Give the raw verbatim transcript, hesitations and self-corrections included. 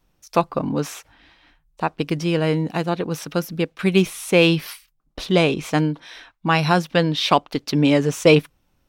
Stockholm was that big a deal. I, I thought it was supposed to be a pretty safe place. And my husband shopped it to me as a safe